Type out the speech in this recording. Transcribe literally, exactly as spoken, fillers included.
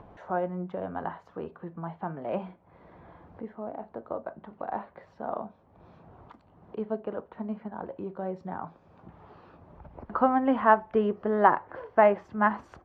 try and enjoy my last week with my family before I have to go back to work. So if I get up to anything, I'll let you guys know. I currently have the black face mask